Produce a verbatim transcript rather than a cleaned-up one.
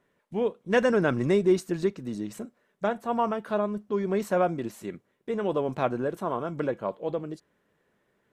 Bu neden önemli? Neyi değiştirecek ki diyeceksin. Ben tamamen karanlıkta uyumayı seven birisiyim. Benim odamın perdeleri tamamen blackout. Odamın iç